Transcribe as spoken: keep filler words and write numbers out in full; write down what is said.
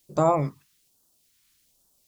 나